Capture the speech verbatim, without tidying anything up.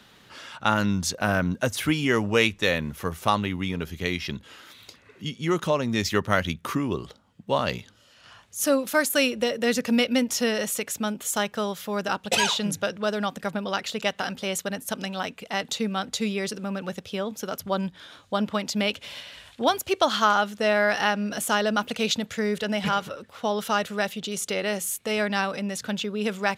and um, a three-year wait then for family reunification. You're calling this, your party, cruel. Why? So firstly, the, there's a commitment to a six-month cycle for the applications, but whether or not the government will actually get that in place when it's something like uh, two month, two years at the moment with appeal. So that's one one point to make. Once people have their um, asylum application approved and they have qualified for refugee status, they are now in this country. We have rec-